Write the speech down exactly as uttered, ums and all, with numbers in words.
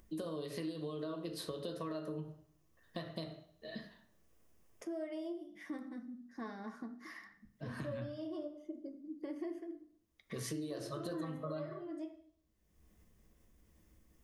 तो इसीलिए बोल रहा हूँ कि सोचो थोड़ा तुम। थोड़ी हाँ थोड़ी। इसीलिए सोचो तुम थोड़ा। मुझे